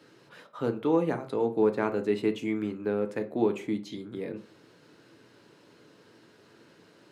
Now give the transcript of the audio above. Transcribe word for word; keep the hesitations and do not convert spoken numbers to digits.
很多亚洲国家的这些居民呢，在过去几年